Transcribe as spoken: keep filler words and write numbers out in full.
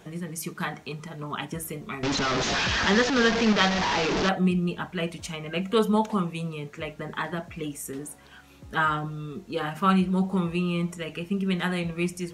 and this and this you can't enter. No, I just sent my results. And that's another thing that I that made me apply to China. Like, it was more convenient like than other places. Um yeah, I found it more convenient. Like, I think even other universities